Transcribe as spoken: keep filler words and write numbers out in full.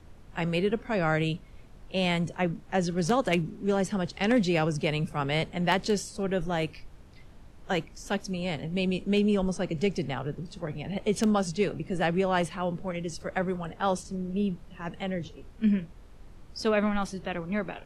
I made it a priority. And I, as a result, I realized how much energy I was getting from it. And that just sort of like, like sucked me in. It made me, made me almost like addicted now to, to working at it. It's a must do because I realize how important it is for everyone else to me have energy. Mm-hmm. So everyone else is better when you're better.